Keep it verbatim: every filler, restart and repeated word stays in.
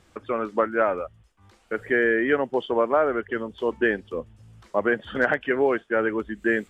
sbagliata, perché io non posso parlare perché non so dentro, ma penso neanche voi stiate così dentro